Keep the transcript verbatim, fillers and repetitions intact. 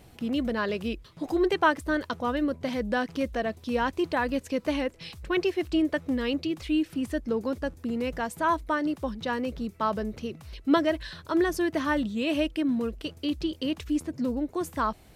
यकीनी बना लेगी। हुकूमत पाकिस्तान अक़वाम मुत्तहिदा के तरक्याती टारगेट्स के तहत दो हज़ार पंद्रह तक तिरानवे फीसद लोगों तक पीने का साफ पानी पहुंचाने की पाबंद थी, मगर अमला सूरत हाल ये है कि मुल्क के अठासी फीसद लोगों को साफ